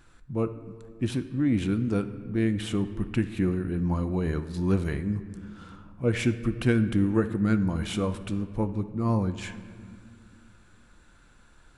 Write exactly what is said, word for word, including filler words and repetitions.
But is it reason that, being so particular in my way of living, I should pretend to recommend myself to the public knowledge?